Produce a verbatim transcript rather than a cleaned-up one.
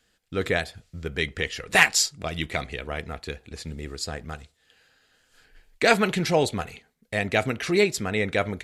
look at the big picture. That's why you come here, right? Not to listen to me recite money. Government controls money, and government creates money, and government